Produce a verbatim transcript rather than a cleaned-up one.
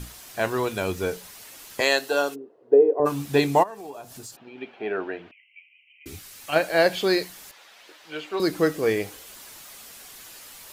Everyone knows it. And um, they are they marvel at this communicator ring. I actually, just really quickly,